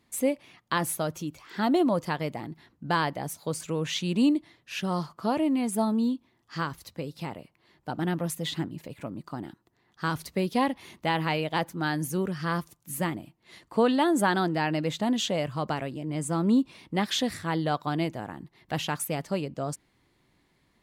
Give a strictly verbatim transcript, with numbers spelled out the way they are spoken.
سه. اساتید همه معتقدن بعد از خسرو شیرین شاهکار نظامی هفت پیکره و منم راستش همین فکر رو میکنم. هفت پیکر در حقیقت منظور هفت زنه. کلاً زنان در نوشتن شعرها برای نظامی نقش خلاقانه دارن و شخصیت‌های داستان